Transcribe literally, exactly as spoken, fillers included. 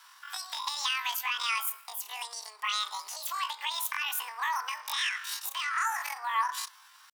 I think that Eddie Alvarez right now is, is really needing branding. He's one of the greatest fighters in the world, no doubt. He's been all over the world.